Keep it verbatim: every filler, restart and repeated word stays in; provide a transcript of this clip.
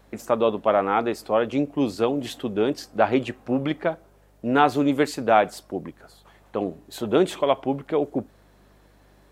Estadual do Paraná da história de inclusão de estudantes da rede pública nas universidades públicas. Então, estudante de escola pública ocupando